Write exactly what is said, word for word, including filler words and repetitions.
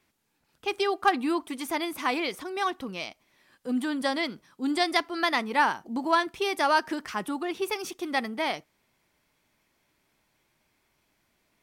캐티 호컬 뉴욕 주지사는 사 일 성명을 통해 음주운전은 운전자뿐만 아니라 무고한 피해자와 그 가족을 희생시킨다는데